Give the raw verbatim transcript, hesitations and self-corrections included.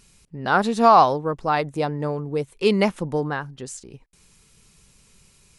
"Not at all," replied the unknown with ineffable majesty.